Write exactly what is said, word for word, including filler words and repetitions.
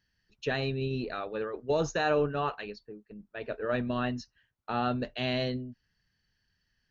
Jamie. Uh, whether it was that or not, I guess people can make up their own minds. Um, and